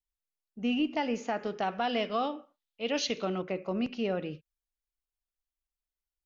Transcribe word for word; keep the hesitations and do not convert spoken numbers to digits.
Digitalizatuta balego, erosiko nuke komiki hori.